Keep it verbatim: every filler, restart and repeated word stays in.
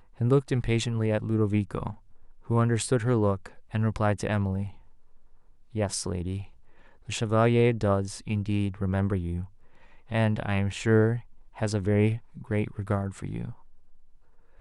and looked impatiently at Ludovico, who understood her look and replied to Emily, "Yes, lady, the Chevalier does indeed remember you, and I am sure has a very great regard for you."